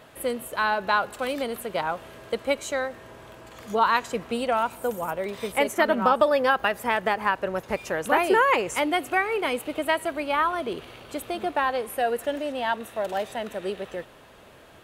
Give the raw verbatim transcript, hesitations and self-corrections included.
Since uh, about twenty minutes ago, the picture will actually beat off the water. You can see instead of bubbling off. up, I've had that happen with pictures. Right. That's nice. And that's very nice because that's a reality. Just think about it. So it's going to be in the albums for a lifetime to leave with your